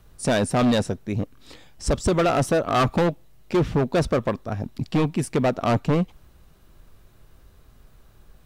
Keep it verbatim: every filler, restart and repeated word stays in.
सामने आ सकती हैं। सबसे बड़ा असर आंखों के फोकस पर पड़ता है, क्योंकि इसके बाद आंखें